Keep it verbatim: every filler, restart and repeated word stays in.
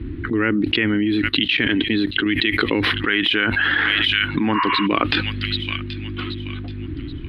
Grab became a music teacher and music critic of Prager Montagsbad.